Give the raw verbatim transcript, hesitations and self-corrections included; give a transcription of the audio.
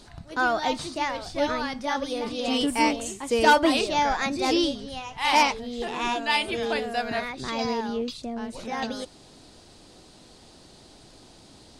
Would oh, like a, show a show on W G X. A show on W G X. ninety point seven F M. My radio show.